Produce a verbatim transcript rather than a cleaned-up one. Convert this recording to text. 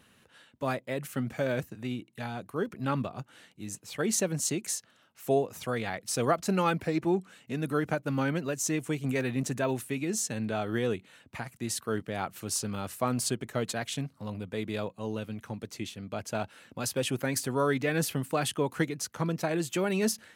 by Ed from Perth. The uh, group number is three seven six, four three eight. So we're up to nine people in the group at the moment. Let's see if we can get it into double figures and uh, really pack this group out for some uh, fun Supercoach action along the B B L eleven competition. But uh, my special thanks to Rory Dennis from Flash Score Cricket's commentators joining us